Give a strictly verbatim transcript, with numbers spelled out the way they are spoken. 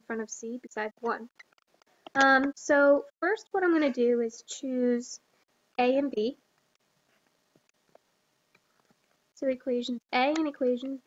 front of C besides one. Um, so first what I'm going to do is choose A and B. So equation A and equation